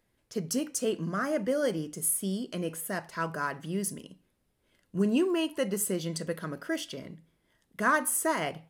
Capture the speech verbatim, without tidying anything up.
to dictate my ability to see and accept how God views me. When you make the decision to become a Christian, God said